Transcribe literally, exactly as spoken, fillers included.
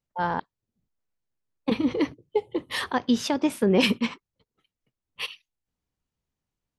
あ、あ、一緒ですね。